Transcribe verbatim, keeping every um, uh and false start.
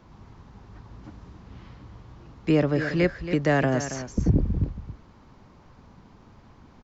первый хлеб пидарас